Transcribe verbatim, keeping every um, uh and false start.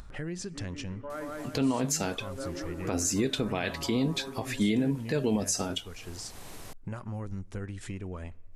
der Neuzeit, basierte weitgehend auf jenem der Römerzeit.